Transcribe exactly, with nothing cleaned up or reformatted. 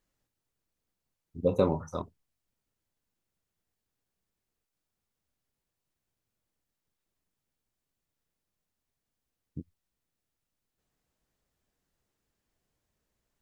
Exactement ça.